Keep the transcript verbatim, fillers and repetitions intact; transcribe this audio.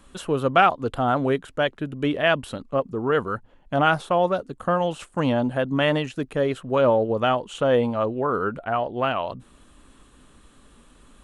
This was about the time we expected to be absent up the river, and I saw that the Colonel's friend had managed the case well without saying a word out loud.